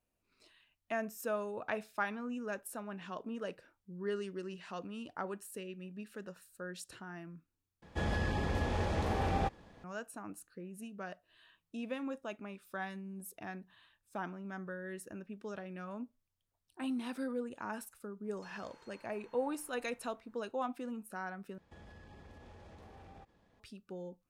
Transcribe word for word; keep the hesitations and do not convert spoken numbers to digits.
And so I finally let someone help me, like really, really help me. I would say maybe for the first time. I know that sounds crazy, but even with like my friends and family members and the people that I know, I never really ask for real help. Like I always, like I tell people like, oh, I'm feeling sad. I'm feeling people.